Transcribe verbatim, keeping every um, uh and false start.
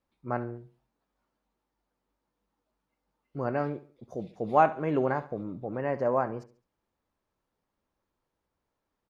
มันเหมือนผมผมว่าไม่รู้นะผมผมไม่แน่ใจว่าอันนี้